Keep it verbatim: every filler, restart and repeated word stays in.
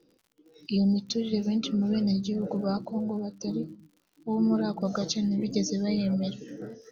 Iyo miturire benshi mu benegihugu ba Congo batari abo muri ako gace ntibigeze bayemera